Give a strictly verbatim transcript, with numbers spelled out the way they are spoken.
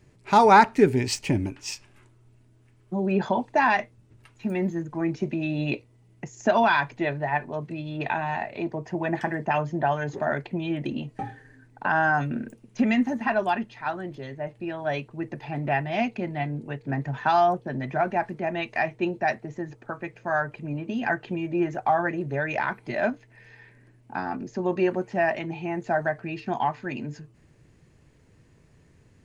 How active is Timmins? Well, we hope that Timmins is going to be so active that we'll be uh, able to win one hundred thousand dollars for our community. Um, Timmins has had a lot of challenges, I feel like, with the pandemic and then with mental health and the drug epidemic. I think that this is perfect for our community. Our community is already very active. Um, so we'll be able to enhance our recreational offerings.